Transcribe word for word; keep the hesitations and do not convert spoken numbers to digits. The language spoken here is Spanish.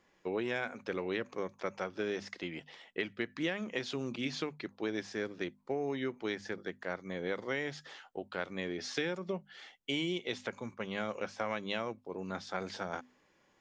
Lo voy a te lo voy a pro tratar de describir. El pepián es un guiso que puede ser de pollo, puede ser de carne de res o carne de cerdo, y está acompañado está bañado por una salsa